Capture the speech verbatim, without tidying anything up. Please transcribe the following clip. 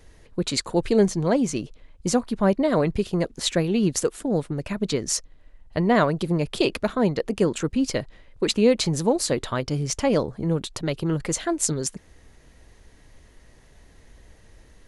which is corpulent and lazy, is occupied now in picking up the stray leaves that fall from the cabbages, and now in giving a kick behind at the gilt repeater, which the urchins have also tied to his tail in order to make him look as handsome as the